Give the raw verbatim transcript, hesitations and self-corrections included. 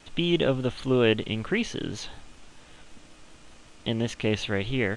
speed of the fluid increases, in this case right here,